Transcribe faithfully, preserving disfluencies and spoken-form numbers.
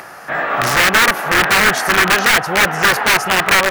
Задорф, и получится ли бежать. Вот здесь пас на правый